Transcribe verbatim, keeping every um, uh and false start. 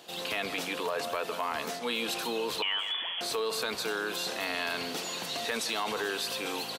can be utilized by the vines. We use tools like soil sensors and tensiometers to